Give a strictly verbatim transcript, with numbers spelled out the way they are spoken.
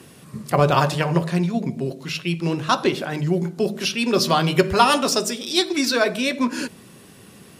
Aber da hatte ich auch noch kein Jugendbuch geschrieben. Nun habe ich ein Jugendbuch geschrieben, das war nie geplant, das hat sich irgendwie so ergeben.